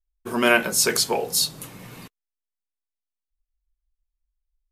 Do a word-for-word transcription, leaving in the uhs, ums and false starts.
per minute at six volts.